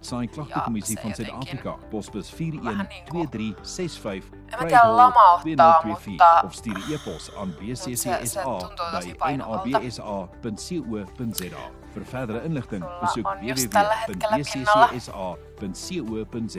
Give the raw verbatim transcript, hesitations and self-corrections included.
Saai klagtekommissie ja, van Suid-Afrika, posbus vier een twee drie ses vyf twee nul twee nul twee vier of stuur die e-pos aan b c c s a by n a b s a punt co punt z a. Vir verdere inligting besoek w w w punt b c c s a punt co punt z a.